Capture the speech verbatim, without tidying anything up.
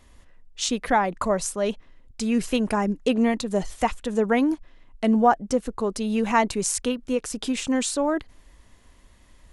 she cried coarsely. "Do you think I'm ignorant of the theft of the ring, and what difficulty you had to escape the executioner's sword?"